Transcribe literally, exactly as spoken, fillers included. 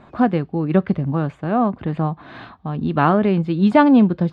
되고 이렇게 된 거였어요. 그래서 어, 이 마을에 이제 이장님부터